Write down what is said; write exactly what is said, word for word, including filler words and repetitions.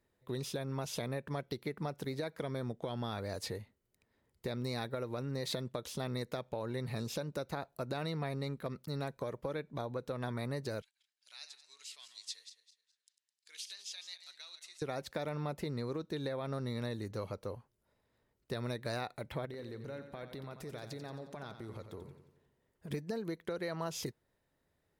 ક્વીન્સલેન્ડમાં સેનેટમાં ટિકિટમાં ત્રીજા ક્રમે મૂકવામાં આવ્યા છે. તેમની આગળ વન નેશન પક્ષના નેતા પૌલિન હેન્સન તથા અદાણી માઇનિંગ કંપનીના કોર્પોરેટ બાબતોના મેનેજર રાજ ગુરસ્વામી છે. ક્રિસ્ટેન્સેને અગાઉથી જ રાજકારણમાંથી નિવૃત્તિ લેવાનો નિર્ણય લીધો હતો. તેમણે ગયા અઠવાડિયે લિબરલ પાર્ટીમાંથી રાજીનામું પણ આપ્યું હતું. રિજનલ વિક્ટોરિયામાં